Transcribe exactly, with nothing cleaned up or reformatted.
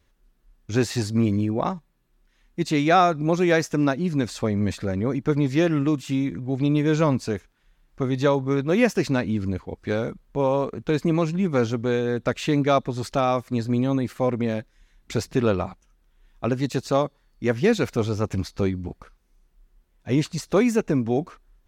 że się zmieniła? Wiecie, ja, może ja jestem naiwny w swoim myśleniu i pewnie wielu ludzi, głównie niewierzących, powiedziałby, no jesteś naiwny, chłopie, bo to jest niemożliwe, żeby ta księga pozostała w niezmienionej formie przez tyle lat. Ale wiecie co? Ja wierzę w to, że za tym stoi Bóg. A jeśli stoi za tym Bóg,